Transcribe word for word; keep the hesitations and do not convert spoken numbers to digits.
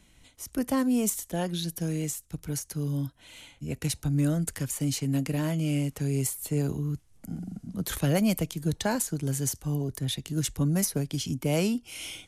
Z płytami jest tak, że to jest po prostu jakaś pamiątka, w sensie nagranie, to jest utrwalenie takiego czasu dla zespołu, też jakiegoś pomysłu, jakiejś idei.